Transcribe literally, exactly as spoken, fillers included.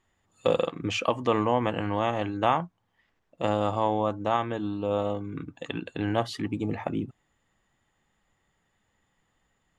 آه، مش أفضل نوع من أنواع الدعم آه، هو الدعم ال- ال- النفسي اللي بيجي من الحبيبة.